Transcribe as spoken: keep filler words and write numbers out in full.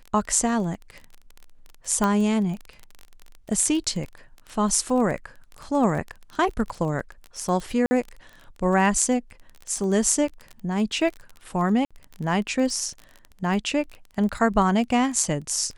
oxalic, cyanic, acetic, phosphoric, chloric, hyperchloric, sulfuric, boracic, silicic, nitric, formic, nitrous, nitric, and carbonic acids.